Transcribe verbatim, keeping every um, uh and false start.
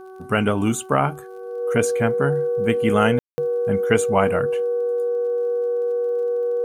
Brenda Loosbrock, Chris Kemper, Vicki Lynan, and Chris Weidart.